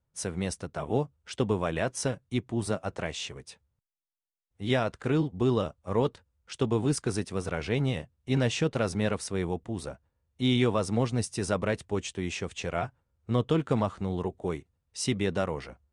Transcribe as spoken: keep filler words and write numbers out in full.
вместо того, чтобы валяться и пузо отращивать. Я открыл было рот, чтобы высказать возражение и насчет размеров своего пуза, и ее возможности забрать почту еще вчера, но только махнул рукой, себе дороже.